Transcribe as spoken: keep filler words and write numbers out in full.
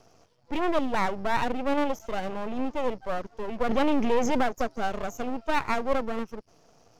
Prima dell'alba arrivano all'estremo limite del porto. Il guardiano inglese balza a terra, saluta, augura buona fortuna.